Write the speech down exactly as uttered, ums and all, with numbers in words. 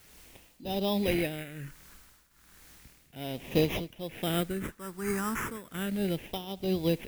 not only our uh, physical fathers, but we also honor the father with